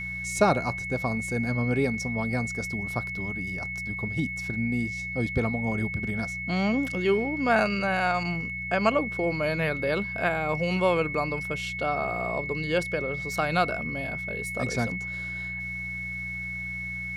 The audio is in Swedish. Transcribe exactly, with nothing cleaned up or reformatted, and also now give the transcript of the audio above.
att det fanns en Emma Muren som var en ganska stor faktor i att du kom hit. För ni har ju spelat många år ihop i Brynäs. Mm, jo, men um, Emma låg på mig en hel del. Uh, hon var väl bland de första av de nya spelare som signade med Färjestad. Exakt. Liksom.